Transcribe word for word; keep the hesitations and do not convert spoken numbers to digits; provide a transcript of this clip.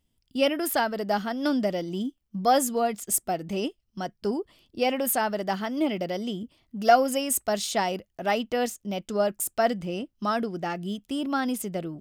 ಎರಡು ಸಾವಿರದ ಹನ್ನೊಂದರಲ್ಲಿ ಬಝ್‌ವರ್ಡ್ಸ್ ಸ್ಪರ್ಧೆ ಮತ್ತು ಎರಡು ಸಾವಿರದ ಹನ್ನೆರಡರಲ್ಲಿ ಗ್ಲೌಸೆಸ್ಪರ್ಶೈರ್ ರೈಟರ್ಸ್ ನೆಟ್ವರ್ಕ್ ಸ್ಪರ್ಧೆ ಮಾಡುವುದಾಗಿ ತೀರ್ಮಾನಿಸಿದರು.